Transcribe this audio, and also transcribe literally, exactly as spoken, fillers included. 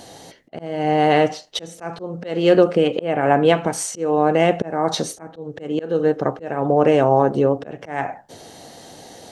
Ehm, c c'è stato un periodo che era la mia passione, però c'è stato un periodo dove proprio era amore e odio, perché